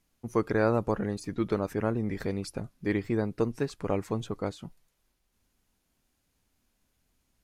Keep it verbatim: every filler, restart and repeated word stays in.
Fue creada por el Instituto Nacional Indigenista, dirigida entonces por Alfonso Caso.